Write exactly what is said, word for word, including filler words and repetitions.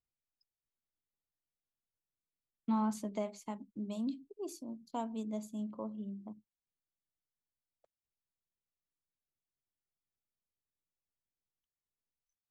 Nossa, deve ser bem difícil sua vida assim corrida.